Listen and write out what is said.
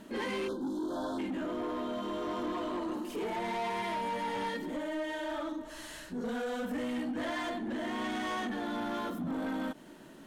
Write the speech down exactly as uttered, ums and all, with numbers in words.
No, can't help loving that man of mine.